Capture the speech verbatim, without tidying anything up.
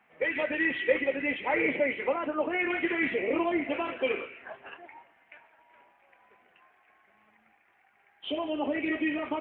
Weet je wat het is? Weet je wat het is? Hij is bezig. We laten hem nog één rondje bezig. Roy de Marktclub. Zullen we nog één keer op die